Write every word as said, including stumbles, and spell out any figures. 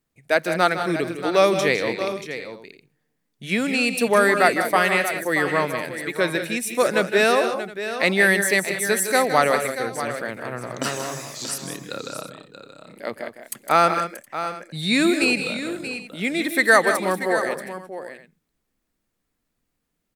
That does not include below J O B. You need to worry about your finance before your romance. Because if he's footing a bill and you're in San Francisco, why do I think that's different? I don't know. Am I wrong? Just made that up. Okay. Um, um, you need you need you need to figure out what's more important.